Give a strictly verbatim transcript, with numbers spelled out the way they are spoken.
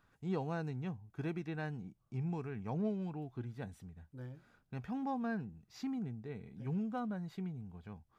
이 영화는요, 그레빌이란 인물을 영웅으로 그리지 않습니다. 네. 그냥 평범한 시민인데 네. 용감한 시민인 거죠.